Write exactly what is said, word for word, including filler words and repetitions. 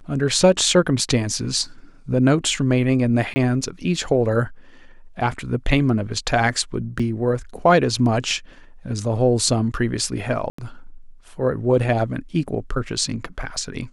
Under such circumstances, the notes remaining in the hands of each holder after the payment of his tax would be worth quite as much as the whole sum previously held, for it would have an equal purchasing capacity.